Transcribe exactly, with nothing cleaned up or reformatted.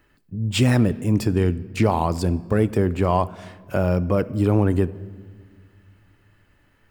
jam it into their jaws and break their jaw, uh, but you don't want to get